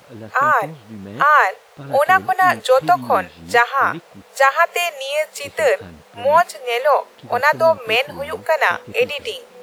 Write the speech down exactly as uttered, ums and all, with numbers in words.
আর আর ᱚᱱᱟ ᱠᱷᱚᱱᱟᱜ ᱡᱚᱛᱚ ᱠᱷᱚᱱ ᱡᱟᱦᱟᱸ ᱡᱟᱦᱟᱸᱛᱮ ᱱᱤᱭᱟᱹ ᱪᱤᱛᱟᱹᱨ ᱢᱚᱸᱡᱽ ᱧᱮᱞᱚᱜ ᱚᱱᱟ ᱫᱚ ᱢᱮᱱ ᱦᱩᱭᱩᱜ ᱠᱟᱱᱟ ᱮᱰᱤᱴᱤᱝ।